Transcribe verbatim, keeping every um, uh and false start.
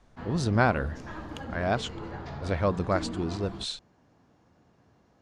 "What was the matter?" I asked, as I held the glass to his lips.